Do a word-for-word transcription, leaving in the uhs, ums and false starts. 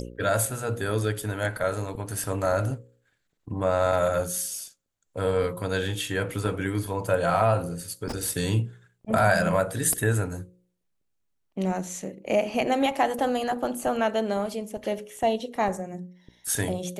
Graças a Deus aqui na minha casa não aconteceu nada, mas ah, quando a gente ia para os abrigos voluntariados, essas coisas assim, ah, era uma Uhum. tristeza, né? Nossa, é, re- na minha casa também não aconteceu nada, não. A gente só teve que sair de casa, né? A Sim. gente